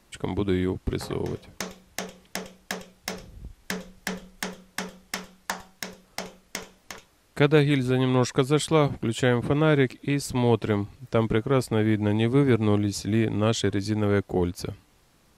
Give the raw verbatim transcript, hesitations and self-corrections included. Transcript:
Буду ее упрессовывать. Когда гильза немножко зашла, включаем фонарик и смотрим. Там прекрасно видно, не вывернулись ли наши резиновые кольца.